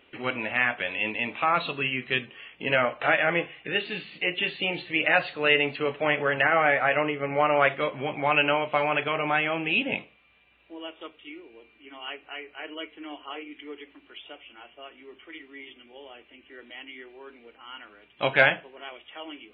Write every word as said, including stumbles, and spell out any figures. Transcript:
it wouldn't happen. And, and possibly you could, you know, I, I mean, this is, it just seems to be escalating to a point where now I, I don't even want to, like, go, want to know if I want to go to my own meeting. Well, that's up to you. You know, I, I, I'd like to know how you drew a different perception. I thought you were pretty reasonable. I think you're a man of your word and would honor it. Okay. But what I was telling you,